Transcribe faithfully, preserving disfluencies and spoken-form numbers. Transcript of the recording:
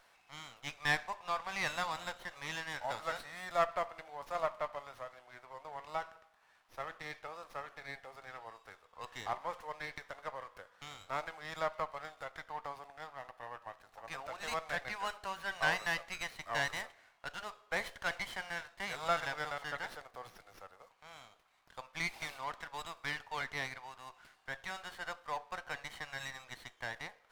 ಈಗ MacBook normally ಎಲ್ಲ ಒಂದು ಲಕ್ಷದ ಮೇಲೇನೆ ಇರ್ತವೆ. ಈ ಲ್ಯಾಪ್ಟಾಪ್ ನಿಮ್ಗೆ ಹೊಸ ಲ್ಯಾಪ್ಟಾಪ್ ಅಲ್ಲೇ ಸರ್ ನಿಮ್ಗೆ ಇದು ಒಂದು one lac seventy eight thousand seventy nine thousand ಏನೋ ಬರುತ್ತೆ. ಇದು ಓಕೆ ಆಲ್ಮೋಸ್ಟ್ ಒನ್ ಏಯ್ಟಿ ತನಕ ಬರುತ್ತೆ. ನಾನು ನಿಮ್ಗೆ ಈ ಲ್ಯಾಪ್ಟಾಪ್ ಬಂದು ತರ್ಟಿ ಟೂ ತೌಸಂಡ್ಗೆ ನಾನು ಪ್ರೊವೈಡ್ ಮಾಡ್ತೀನಿ sir. Thirty one thousand nine ನೈಂಟಿಗೆ ಸಿಗ್ತಾ ಇದೆ. ಅದನ್ನು ಬೆಸ್ಟ್ ಕಂಡೀಷನ್ ಇರುತ್ತೆ. ಎಲ್ಲ ಕಂಡೀಷನ್ ತೋರಿಸ್ತೀನಿ ಸರ್. ಇದು ಕಂಪ್ಲೀಟ್ ನೀವು ನೋಡ್ತಿರ್ಬೋದು, ಬಿಲ್ಡ್ ಕ್ವಾಲಿಟಿ ಆಗಿರ್ಬೋದು ಪ್ರತಿಯೊಂದು ಸಹ ಪ್ರಾಪರ್ ಕಂಡೀಷನ್ ನಲ್ಲಿ ನಿಮ್ಗೆ ಸಿಗ್ತಾ ಇದೆ.